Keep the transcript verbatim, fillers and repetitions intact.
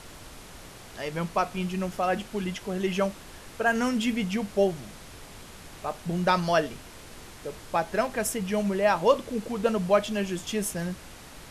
Aí vem um papinho de não falar de política ou religião pra não dividir o povo. Pra bunda mole. Então, o patrão que assediou mulher a rodo com o cu dando bote na justiça, né?